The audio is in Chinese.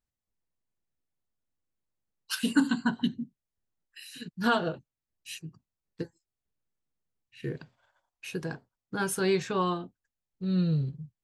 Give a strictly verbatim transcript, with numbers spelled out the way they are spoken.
那是对，是是的。那所以说，嗯。